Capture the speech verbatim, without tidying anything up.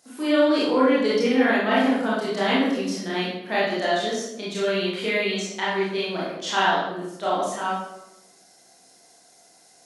If we'd only ordered the dinner, I might have come to dine with you tonight, cried the Duchess, enjoying appearing into everything like a child with its doll's house.